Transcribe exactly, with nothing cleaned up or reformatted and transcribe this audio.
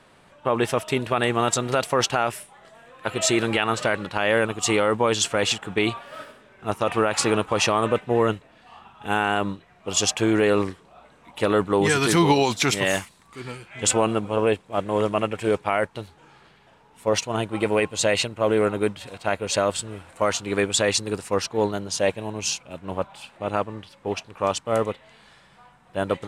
probably fifteen, twenty minutes into that first half, I could see Dungannon starting to tire, and I could see our boys as fresh as could be. And I thought we were actually going to push on a bit more, and um, but it's just two real killer blows. Yeah, the two, two goals, goals just yeah, just one them probably I don't know a minute or two apart. And first one I think we give away possession. Probably were in a good attack ourselves, and we forced them to give away possession to get the first goal. And then the second one was I don't know what what happened, post and crossbar, but they end up